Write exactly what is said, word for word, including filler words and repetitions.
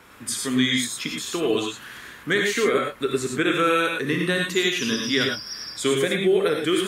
from these cheap stores, make sure that there's a bit of a, an indentation in here. So if any water does